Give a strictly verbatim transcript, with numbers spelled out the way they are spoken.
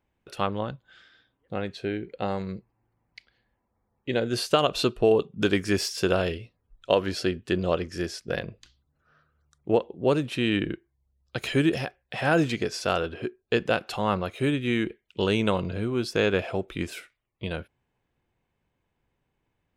timeline, ninety-two. Um, you know, the startup support that exists today obviously did not exist then. What what did you like? Who did how, how did you get started who, at that time? Like, who did you lean on? Who was there to help you? Th- you know.